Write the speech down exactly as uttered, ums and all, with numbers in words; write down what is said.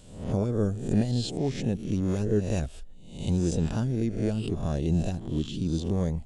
However, the man is fortunately rather deaf, and he was entirely preoccupied in that which he was doing.